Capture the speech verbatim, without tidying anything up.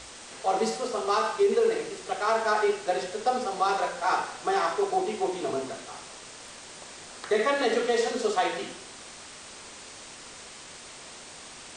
और विश्व संवाद केंद्र ने इस प्रकार का एक गरिष्ठतम संवाद रखा, मैं आपको कोटि कोटि नमन करता हूं। Deccan education society